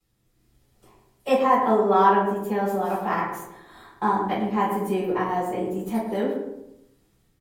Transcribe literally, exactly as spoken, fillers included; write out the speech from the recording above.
It had a lot of details, a lot of facts um, that you had to do as a detective.